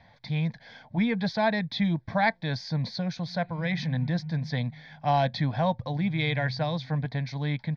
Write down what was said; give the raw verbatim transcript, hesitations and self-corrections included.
fifteenth, we have decided to practice some social separation and distancing uh, to help alleviate ourselves from potentially